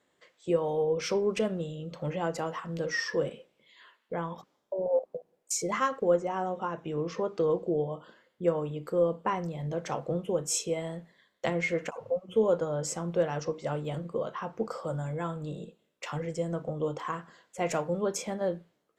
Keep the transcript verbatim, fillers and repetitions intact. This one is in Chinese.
有收入证明，同时要交他们的税。然后其他国家的话，比如说德国有一个半年的找工作签，但是找工作的相对来说比较严格，它不可能让你长时间的工作，它在找工作签的